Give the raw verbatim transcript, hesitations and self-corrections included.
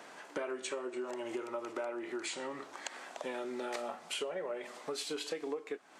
battery charger. I'm going to get another battery here soon. And uh, so anyway, let's just take a look at